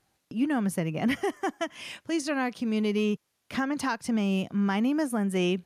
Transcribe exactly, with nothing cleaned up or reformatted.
You know I'm going to say it again. Please join our community. Come and talk to me. My name is Lindsay.